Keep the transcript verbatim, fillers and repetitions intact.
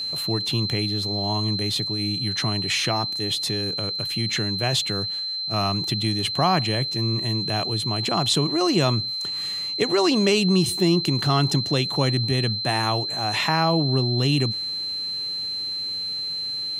fourteen pages long, and basically you're trying to shop this to a, a future investor um, to do this project, and and that was my job. So it really um it really made me think and contemplate quite a bit about uh, how relatable.